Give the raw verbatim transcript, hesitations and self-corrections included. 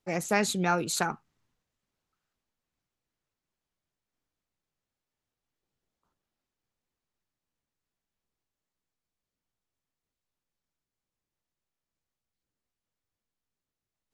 大概三十秒以上。